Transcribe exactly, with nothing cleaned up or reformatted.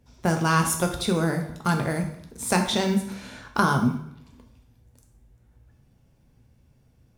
the last book tour on Earth sections. Um,